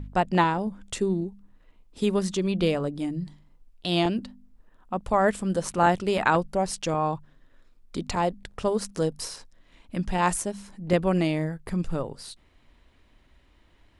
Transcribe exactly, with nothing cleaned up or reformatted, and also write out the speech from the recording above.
But now, too, he was Jimmie Dale again, and, apart from the slightly outthrust jaw, the tight closed lips, impassive, debonair, composed.